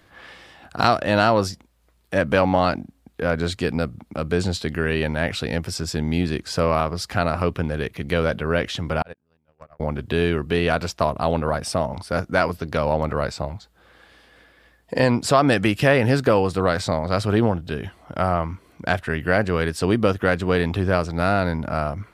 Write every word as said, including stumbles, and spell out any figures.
I, and I was at Belmont uh, just getting a, a business degree and actually emphasis in music. So I was kind of hoping that it could go that direction, but I didn't really know what I wanted to do or be. I just thought I wanted to write songs. That, that was the goal. I wanted to write songs. And so I met B K, and his goal was to write songs. That's what he wanted to do um, after he graduated. So we both graduated in two thousand nine, and um,